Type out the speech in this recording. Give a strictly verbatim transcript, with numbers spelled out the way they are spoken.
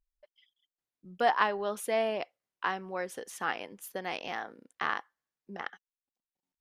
But I will say I'm worse at science than I am at math.